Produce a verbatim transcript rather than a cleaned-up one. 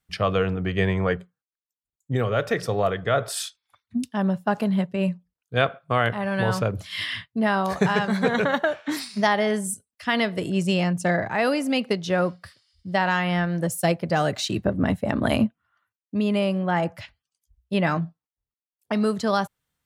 each other in the beginning. Like, you know, that takes a lot of guts. I'm a fucking hippie. Yep. All right. I don't know. Well said. No, um, that is kind of the easy answer. I always make the joke that I am the psychedelic sheep of my family, meaning like, you know, I moved to Los